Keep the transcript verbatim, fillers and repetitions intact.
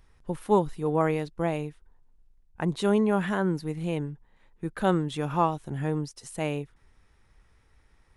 Pull forth your warriors brave, and join your hands with him who comes your hearth and homes to save.